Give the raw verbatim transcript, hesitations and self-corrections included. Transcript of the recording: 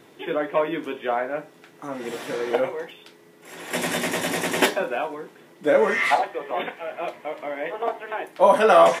Should I call you Vagina? I'm gonna kill you. That works. Yeah, that works. That works. I like those songs. Uh, uh, uh, all right. Those songs are nice. Oh, hello.